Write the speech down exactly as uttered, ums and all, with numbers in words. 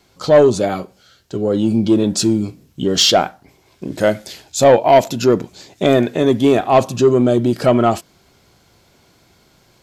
closeout to where you can get into your shot. Okay, so off the dribble, and and again, off the dribble may be coming off